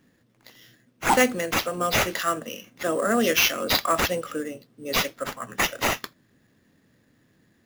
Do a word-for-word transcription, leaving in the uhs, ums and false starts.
Segments were mostly comedy, though earlier shows often including music performances.